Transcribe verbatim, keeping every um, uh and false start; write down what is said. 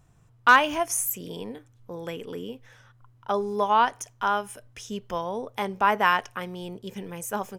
I have seen lately a lot of people, and by that I mean even myself